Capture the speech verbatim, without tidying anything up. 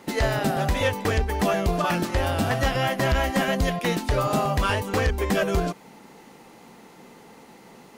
Yeah. También cuepe koyo palia. Anyaga anyaga anyaga nyekecho. Mais cuepe kadul.